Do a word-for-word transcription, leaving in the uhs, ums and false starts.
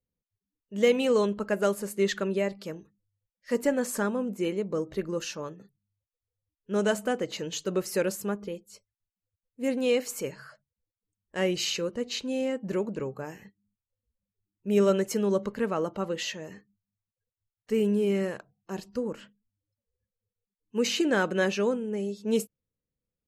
Для Милы он показался слишком ярким, хотя на самом деле был приглушен. Но достаточен, чтобы все рассмотреть. Вернее, всех. А еще точнее, друг друга. Мила натянула покрывало повыше. «Ты не Артур?» Мужчина обнаженный, не